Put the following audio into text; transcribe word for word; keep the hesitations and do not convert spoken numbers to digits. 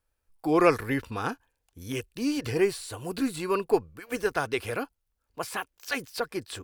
कोरल रिफमा यति धेरै समुद्री जीवनको विविधता देखेर म साँच्चै चकित छु।